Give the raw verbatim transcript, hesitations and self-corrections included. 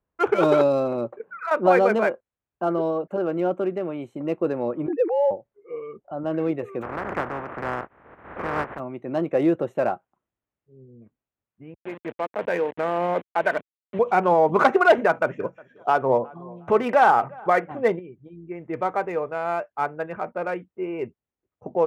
うーん。あ、ま、なんでも、怖い怖い怖い。あの、例えば鶏でもいいし、猫でも犬でも、うん。あ、なんでもいいですけど、何か動物がさんを見て何か言うとしたらうん。人間って馬鹿だよな。あ、だから、もあの、昔話であったんですよ。あの、鳥が、ま、はい。常に人間って馬鹿だよな、あんなに働いて、ここ